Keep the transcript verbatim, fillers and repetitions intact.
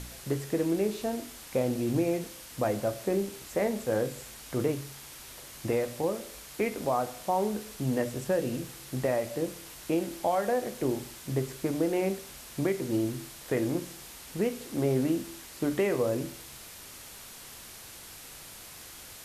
discrimination can be made by the film censors today. Therefore, it was found necessary that in order to discriminate between films which may be suitable